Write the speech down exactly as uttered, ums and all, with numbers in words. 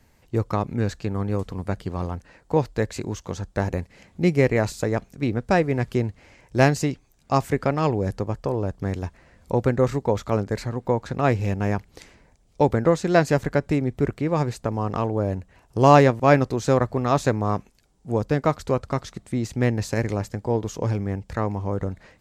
joka myöskin on joutunut väkivallan kohteeksi uskonsa tähden Nigeriassa. Ja viime päivinäkin Länsi-Afrikan alueet ovat olleet meillä Open Doors-rukouskalenterissa rukouksen aiheena. Ja Open Doorsin Länsi-Afrikan tiimi pyrkii vahvistamaan alueen laajan vainotun seurakunnan asemaa vuoteen kaksituhattakaksikymmentäviisi mennessä erilaisten koulutusohjelmien, traumahoidon